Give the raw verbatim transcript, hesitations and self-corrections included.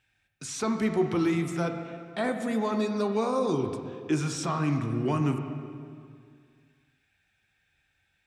Some people believe that everyone in the world is assigned one of